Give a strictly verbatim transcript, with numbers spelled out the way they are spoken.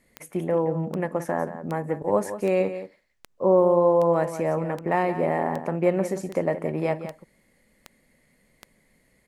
estilo una cosa más de bosque o hacia una playa. También no sé si te latería.